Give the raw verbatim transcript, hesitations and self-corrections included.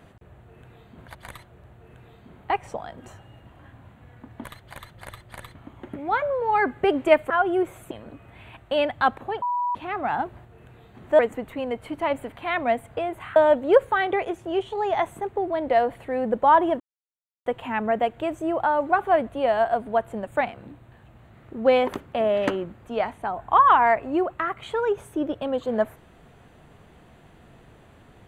Excellent. One more big difference, how you see in a point camera. The difference between the two types of cameras is the viewfinder is usually a simple window through the body of the camera that gives you a rough idea of what's in the frame. With a D S L R, you actually see the image in the